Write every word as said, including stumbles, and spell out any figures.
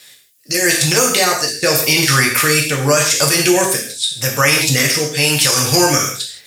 There is no doubt that self-injury creates a rush of endorphins, the brain's natural pain-killing hormones.